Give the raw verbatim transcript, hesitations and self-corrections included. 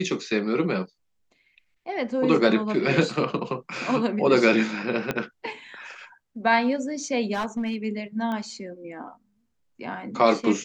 çok sevmiyorum ya. Evet, o O da yüzden garip. olabilir. O da Olabilir. garip. Ben yazın şey yaz meyvelerine aşığım ya. Yani şey Karpuz.